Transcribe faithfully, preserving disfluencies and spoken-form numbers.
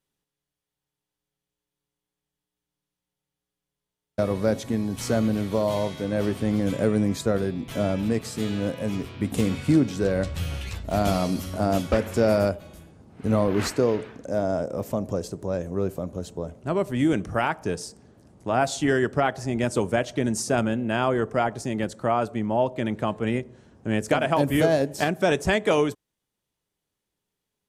Got Ovechkin and Semin involved and everything, and everything started uh, mixing and it became huge there. Um, uh, but uh, you know, it was still uh, a fun place to play, a really fun place to play. How about for you in practice? Last year you're practicing against Ovechkin and Semin. Now you're practicing against Crosby, Malkin and company. I mean, it's got to help and you. Feds. And Fedotenko.